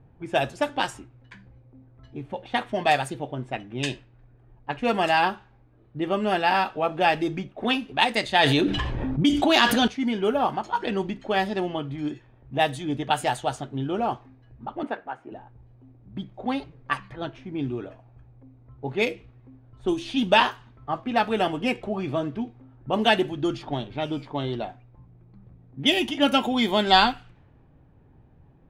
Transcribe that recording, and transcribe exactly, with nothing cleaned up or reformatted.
Oui, ça, tout ça qui passe. Il faut, chaque fois, il faut qu'on ça gagne. Actuellement, là, devant nous, là, on va regarder Bitcoin, il va être chargé. Bitcoin à trente-huit mille dollars. Je me rappelle, nos Bitcoin, à un moment de la durée était passé à soixante mille dollars. Par contre, ça qui passe là. Bitcoin à trente-huit mille dollars. OK? So, Shiba, en pile après, là, il y a un cours, il vend tout. Bon, regarde pour Dogecoin. Jean Dogecoin est là. Il y a qui quand on cours, il vend là.